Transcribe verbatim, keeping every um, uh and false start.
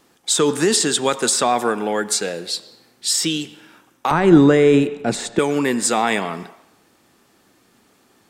So this is what the sovereign Lord says. See, I lay a stone in Zion,